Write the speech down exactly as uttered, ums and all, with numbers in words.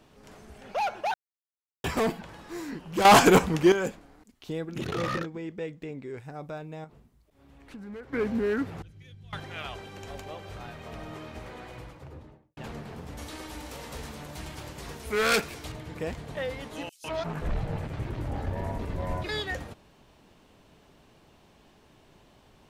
God, I'm good. Can't believe taking away back Dingo. How about now? Cause I'm not big now. Let's get Mark now. Oh, well, I'm, uh... Okay. Hey, it's your son. Get it.